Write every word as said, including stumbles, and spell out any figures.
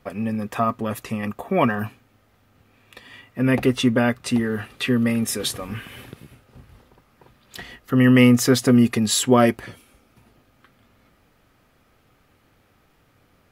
button in the top left hand corner, and that gets you back to your to your main system. From your main system you can swipe